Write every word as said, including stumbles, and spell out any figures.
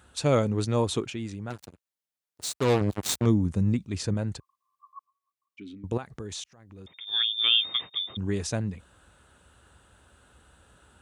turn was no such easy matter. The stones were smooth and neatly cemented, and blackberry stragglers reascending.